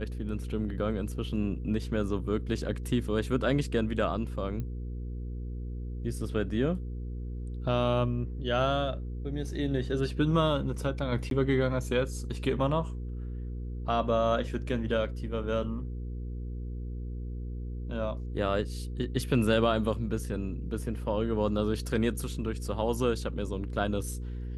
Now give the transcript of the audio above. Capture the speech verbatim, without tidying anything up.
Recht viel ins Gym gegangen, inzwischen nicht mehr so wirklich aktiv, aber ich würde eigentlich gern wieder anfangen. Wie ist das bei dir? Ähm, ja, bei mir ist ähnlich. Also ich bin mal eine Zeit lang aktiver gegangen als jetzt. Ich gehe immer noch. Aber ich würde gern wieder aktiver werden. Ja. Ja, ich, ich bin selber einfach ein bisschen, bisschen faul geworden. Also ich trainiere zwischendurch zu Hause. Ich habe mir so ein kleines